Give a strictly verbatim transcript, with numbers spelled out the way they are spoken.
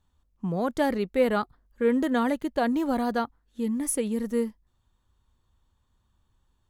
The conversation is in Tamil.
மோட்டார் ரிப்பேராம், ரெண்டு நாளைக்கு தண்ணி வராதாம், என்ன செய்யறது?